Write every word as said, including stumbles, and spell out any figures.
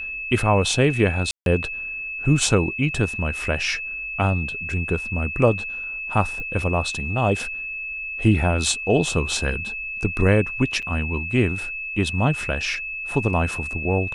If our Saviour has said, Whoso eateth my flesh, and drinketh my blood, hath everlasting life, he has also said, The bread which I will give is my flesh for the life of the world.